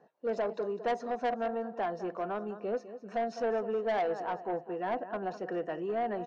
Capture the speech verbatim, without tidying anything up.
Les autoritats governamentals i econòmiques van ser obligades a cooperar amb la secretaria en això.